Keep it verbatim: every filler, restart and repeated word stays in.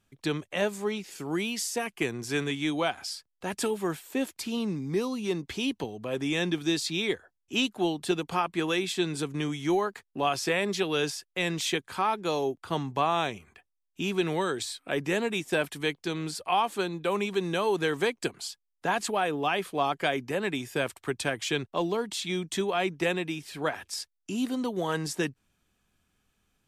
victim every three seconds in the U S That's over fifteen million people by the end of this year, equal to the populations of New York, Los Angeles, and Chicago combined. Even worse, identity theft victims often don't even know they're victims. That's why LifeLock Identity Theft Protection alerts you to identity threats, even the ones that